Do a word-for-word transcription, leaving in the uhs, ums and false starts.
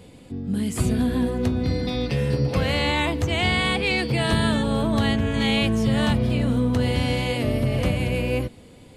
My son, where did you go when they took you away?